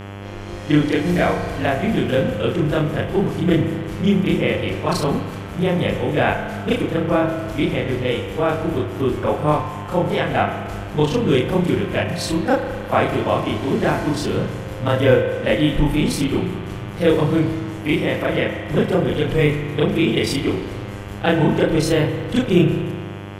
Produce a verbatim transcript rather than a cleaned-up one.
Đường Trần Hưng Đạo là tuyến đường lớn ở trung tâm thành phố Hồ Chí Minh, nhưng vỉa hè hiện quá trống, nhan nhản ổ gà. Mấy chục năm qua, vỉa hè đường này qua khu vực phường Cầu Kho không thấy ăn đạm. Một số người không chịu được cảnh xuống cấp phải tự bỏ tiền túi ra tu sửa, mà giờ lại đi thu phí sử dụng. Theo ông Hưng, vỉa hè phải đẹp mới cho người dân thuê đóng phí để sử dụng. Anh muốn cho thuê xe, trước tiên